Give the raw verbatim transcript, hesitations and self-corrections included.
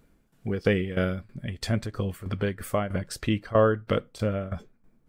with a uh, a tentacle for the big five X P card, but uh,